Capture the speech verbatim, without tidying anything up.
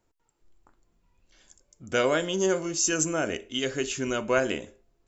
давай меня вы все знали я хочу на бали